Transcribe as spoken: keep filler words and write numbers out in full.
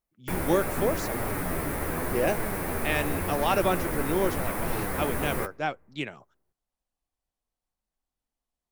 you work for someone. Yeah. And a lot of entrepreneurs are like, oh, I would never, that, you know,